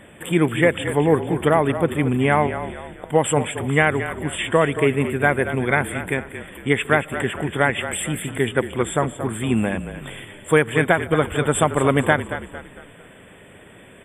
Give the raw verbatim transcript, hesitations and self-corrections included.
adquirir objetos de valor cultural e patrimonial que possam testemunhar o percurso histórico, a identidade etnográfica e as práticas culturais específicas da população corvina. Foi apresentado pela representação parlamentar